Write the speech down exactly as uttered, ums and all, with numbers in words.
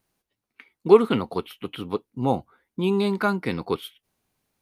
ゴルフのコツとツボも人間関係のコツ